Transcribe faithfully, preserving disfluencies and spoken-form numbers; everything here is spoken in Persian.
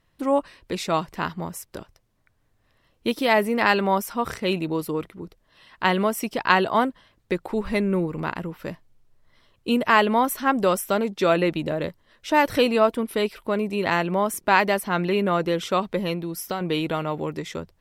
رو به شاه طهماسب داد. یکی از این الماس‌ها خیلی بزرگ بود. الماسی که الان به کوه نور معروفه. این الماس هم داستان جالبی داره. شاید خیلی هاتون فکر کنید این الماس بعد از حمله نادرشاه به هندوستان به ایران آورده شد.